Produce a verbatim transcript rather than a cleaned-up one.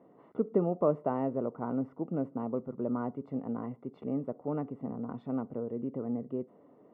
Kljub temu pa ostaja za lokalno skupnost najbolj problematičen enajsti člen zakona, ki se nanaša na preureditev energetike.